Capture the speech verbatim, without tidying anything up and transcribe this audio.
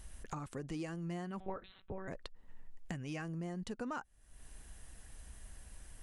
offered the young men a horse for it, and the young men took him up.